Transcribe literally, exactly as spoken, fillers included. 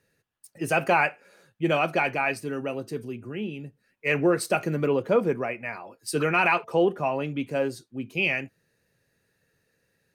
is I've got, you know, I've got guys that are relatively green, and we're stuck in the middle of COVID right now. So they're not out cold calling because we can.